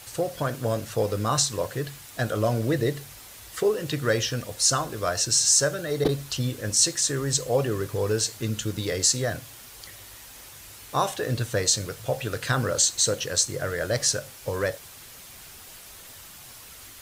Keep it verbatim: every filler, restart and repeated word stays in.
four point one for the master locket, and along with it, full integration of Sound Devices seven eighty-eight T and six series audio recorders into the A C N. After interfacing with popular cameras such as the Arri Alexa or Red